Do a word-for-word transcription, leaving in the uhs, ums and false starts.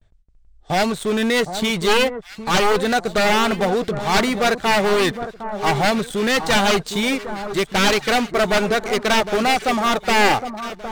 हम सुनने छी जे आयोजनक दौरान बहुत भारी बरखा होयत आ हम सुनय चाहैत छी जे कार्यक्रम प्रबंधक एकरा कोना सम्हारता।